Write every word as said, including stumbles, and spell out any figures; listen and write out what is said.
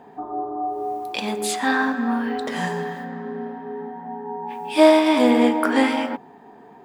也洒满的夜归。